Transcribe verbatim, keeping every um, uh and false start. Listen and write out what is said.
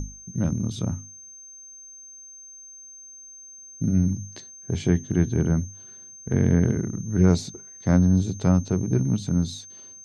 yanınıza. Hmm, teşekkür ederim. Ee, biraz kendinizi tanıtabilir misiniz?